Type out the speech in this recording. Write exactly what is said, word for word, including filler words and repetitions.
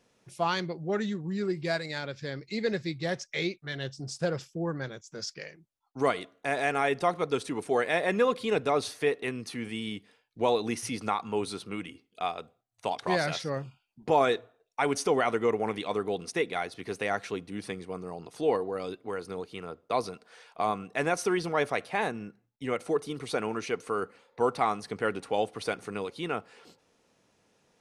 fine, but what are you really getting out of him, even if he gets eight minutes instead of four minutes this game? Right. And I talked about those two before. And Ntilikina does fit into the, well, at least he's not Moses Moody uh, thought process. Yeah, sure. But I would still rather go to one of the other Golden State guys because they actually do things when they're on the floor, whereas, whereas Ntilikina doesn't. Um, and that's the reason why, if I can, you know, at fourteen percent ownership for Bertans compared to twelve percent for Ntilikina,